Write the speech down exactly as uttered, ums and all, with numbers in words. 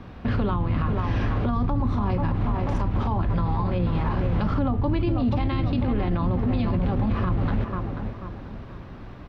คือเราไงคะเราก็ต้องมาคอยแบบซัพพอร์ตน้องอะไรอย่างเงี้ยแล้วคือเราก็ไม่ได้มีแค่หน้าที่ดูแลน้องเราก็มีอย่างอื่นที่เราต้องทำ